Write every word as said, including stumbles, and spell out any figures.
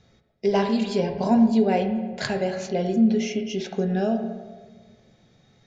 La rivière Brandywine traverse la ligne de chute jusqu'au nord.